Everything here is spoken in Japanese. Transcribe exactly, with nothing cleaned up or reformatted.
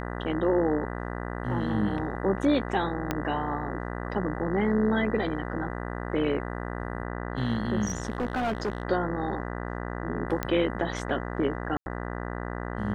けど、あの、おじいちゃんが多分ごねんまえぐらいに亡くなって、で、うんうん。そこからちょっとあの、ボケ出したっていうか、